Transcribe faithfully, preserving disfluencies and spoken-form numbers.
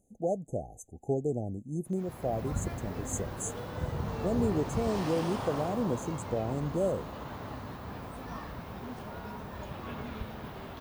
webcast recorded on the evening of Friday, September sixth. When we return, we'll meet the Ladder Mission's Brian Day.